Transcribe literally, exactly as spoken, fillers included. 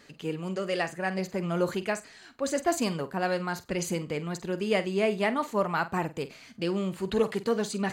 que el mundo de las grandes tecnológicas pues está siendo cada vez más presente en nuestro día a día y ya no forma parte de un futuro que todos imaginamos